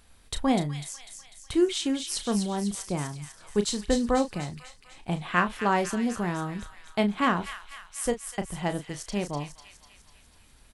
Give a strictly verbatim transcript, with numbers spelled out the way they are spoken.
Twins. Two shoots from one stem, which has been broken, and half lies on the ground, and half sits at the head of this table.